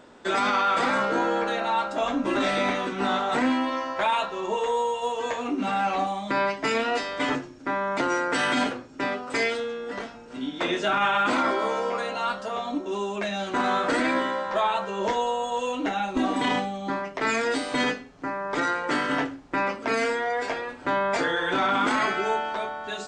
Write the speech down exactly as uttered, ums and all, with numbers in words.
La roulette tumbling cried the whole night long. Yes, I roll and I tumble and I cried the whole night long. Girl, I woke up this